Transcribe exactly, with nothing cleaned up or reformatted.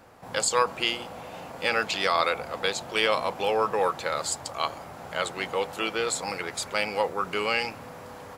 S R P energy audit, uh, basically a, a blower door test. Uh, as we go through this, I'm going to explain what we're doing.